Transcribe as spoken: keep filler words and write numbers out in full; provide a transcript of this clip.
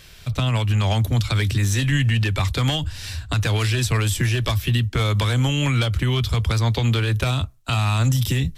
Lors d'une rencontre avec les élus du département. Interrogée sur le sujet par Philippe Brémond, la plus haute représentante de l'État a indiqué